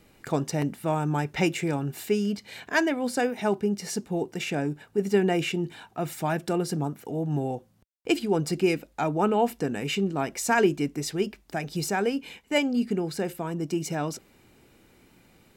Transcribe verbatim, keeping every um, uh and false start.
content via my Patreon feed, and they're also helping to support the show with a donation of five dollars a month or more. If you want to give a one-off donation like Sally did this week, thank you Sally, then you can also find the details